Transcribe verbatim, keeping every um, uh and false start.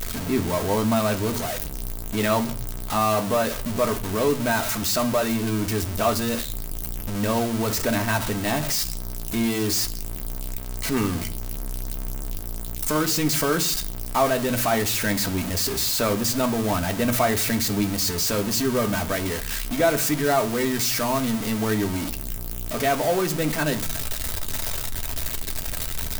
dude, what, what would my life look like? You know? Uh, but, but a roadmap from somebody who just doesn't know what's going to happen next is, hmm, first things first, I would identify your strengths and weaknesses. So this is number one, identify your strengths and weaknesses. So this is your roadmap right here. You got to figure out where you're strong and, and where you're weak. Okay, I've always been kind of,